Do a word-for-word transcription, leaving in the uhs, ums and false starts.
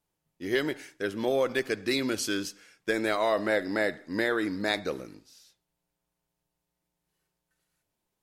You hear me? There's more Nicodemuses than there are Mag- Mag- Mary Magdalens.